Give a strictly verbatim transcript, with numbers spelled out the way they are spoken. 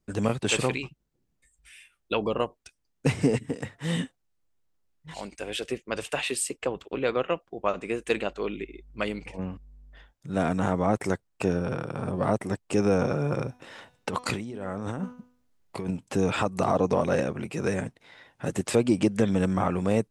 الدماغ كانت تشرب؟ فري لو جربت. هو انت يا باشا تف... ما تفتحش السكه وتقول لي اجرب وبعد كده ترجع تقول لي ما يمكن. مم. لا انا هبعت لك هبعت لك كده تقرير عنها. كنت حد عرضه عليا قبل كده يعني. هتتفاجئ جدا من المعلومات